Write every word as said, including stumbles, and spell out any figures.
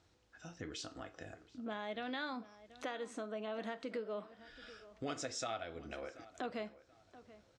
I thought they were something like that. I don't know. That is something I would have to Google. Once I saw it, I would know it. Okay. Okay.